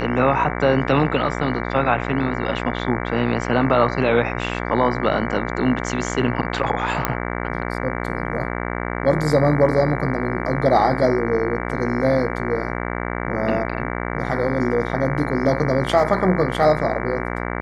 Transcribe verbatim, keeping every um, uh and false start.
اللي هو حتى انت ممكن اصلا وانت بتتفرج على الفيلم ما تبقاش مبسوط، فاهم؟ يا سلام بقى لو طلع وحش، خلاص بقى انت بتقوم بتسيب السينما وتروح. بالظبط والله. برضه زمان برضه أيام ما كنا بنأجر عجل و- والتريلات و... و... والحاجات والحاجات دي كلها كنا مش عارف، فاكر ما كناش عارف العربيات.